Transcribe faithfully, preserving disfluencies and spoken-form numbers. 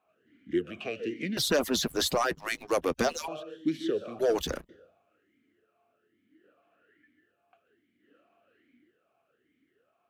Lubricate the inner surface of the slide ring rubber bellows with soapy water.